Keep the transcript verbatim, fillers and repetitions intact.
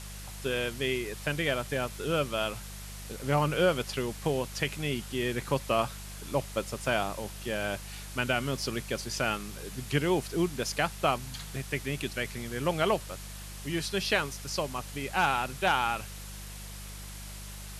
att eh, vi tenderar till att över... Vi har en övertro på teknik i det korta loppet så att säga. Och, eh, men däremot så lyckas vi sen grovt underskatta teknikutvecklingen i det långa loppet. Och just nu känns det som att vi är där